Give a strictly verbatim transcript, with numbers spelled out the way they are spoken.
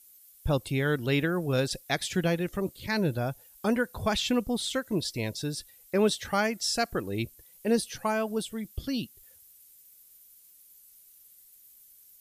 Peltier later was extradited from Canada under questionable circumstances and was tried separately, and his trial was replete